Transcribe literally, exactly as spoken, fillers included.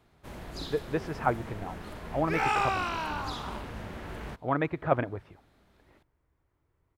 Th- this is how you can know. I want to make a covenant. I want to make a covenant with you.